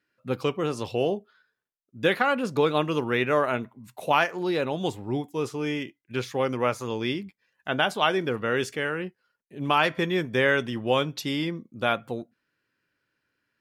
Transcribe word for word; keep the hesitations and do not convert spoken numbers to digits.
the Clippers as a whole, they're kind of just going under the radar and quietly and almost ruthlessly destroying the rest of the league. And that's why I think they're very scary. In my opinion, they're the one team that the